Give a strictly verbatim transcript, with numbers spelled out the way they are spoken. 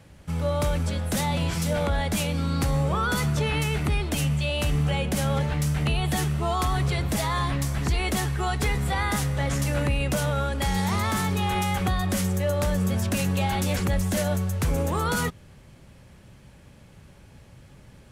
Кончится еще один мучительный день пройдет, и захочется, жить захочется, пошлю его на небо до звездочки, конечно, все.